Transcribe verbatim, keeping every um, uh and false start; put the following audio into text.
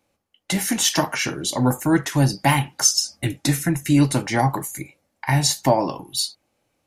Different structures are referred to as banks in different fields of geography, as follows.